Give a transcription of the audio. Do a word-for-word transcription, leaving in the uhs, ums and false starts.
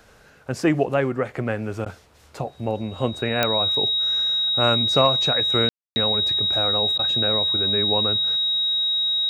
and see what they would recommend as a top modern hunting air rifle. Um, so I chatted through, and you know, I wanted to compare an old-fashioned air rifle with a new one, and